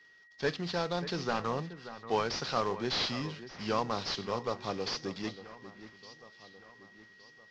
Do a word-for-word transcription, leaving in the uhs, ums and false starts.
فکر می‌کردند که زنان باعث خرابی شیر یا محصولات و پلاسیدگی